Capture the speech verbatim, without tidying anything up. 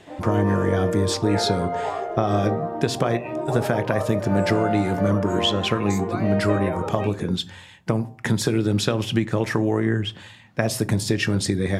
primary, obviously, so uh, despite the fact I think the majority of members, uh, certainly the majority of Republicans, don't consider themselves to be culture warriors, that's the constituency they have